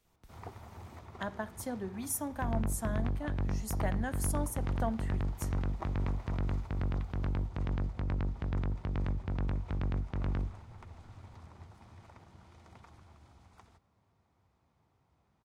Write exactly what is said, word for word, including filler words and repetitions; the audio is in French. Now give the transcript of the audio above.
À partir de huit cent quarante-cinq jusqu'à neuf cent septante-huit.